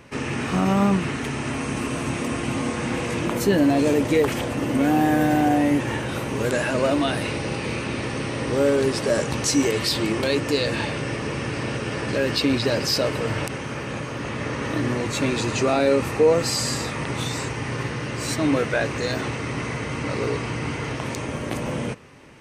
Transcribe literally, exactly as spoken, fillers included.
Um, that's it, and I gotta get right. Where the hell am I? Where is that T X V? Right there. Gotta change that sucker. And we'll change the dryer, of course. Somewhere back there. A little